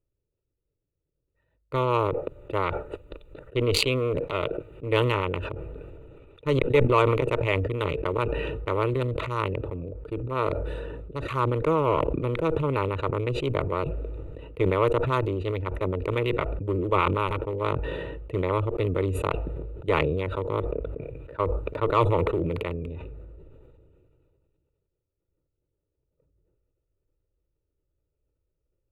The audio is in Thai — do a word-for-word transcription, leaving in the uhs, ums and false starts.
ก็จะ finishing เอ่อ เนื้องานน่ะครับ ถ้า ย เรียบร้อยมันก็จะแพงขึ้นหน่อย แต่ว่า แต่ว่าเรื่องผ้าเนี่ยผมคิดว่าราคามันก็ มันก็เท่านั้นน่ะครับ มันไม่ใช่แบบว่า ถึงแม้ว่าจะผ้าดี ใช่ไหมครับ แต่มันก็ไม่ได้แบบหวือหวามาก เพราะว่าถึงแม้ว่าเขาเป็นบริษัทใหญ่ เงี้ย เขาก็ เขา เขาก็เอาของถูกเหมือนกันไง